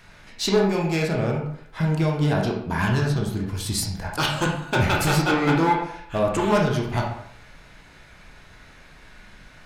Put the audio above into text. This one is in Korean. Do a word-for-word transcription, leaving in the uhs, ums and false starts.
시범 경기에서는 한 경기에 아주 많은 선수들이 볼 수 있습니다. 네, 투수들도 어, 조금만 던지고 박